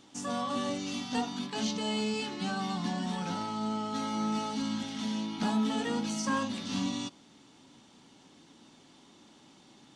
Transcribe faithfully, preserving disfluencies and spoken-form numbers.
tak každej měl ho rád. Pan Rudsak